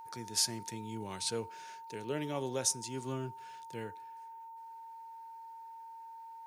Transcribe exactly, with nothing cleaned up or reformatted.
exactly the same thing you are. So they're learning all the lessons you've learned. They're